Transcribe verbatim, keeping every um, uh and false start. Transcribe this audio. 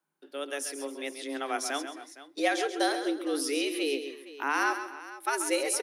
todo esse movimento de renovação e ajudando, inclusive, a fazer esse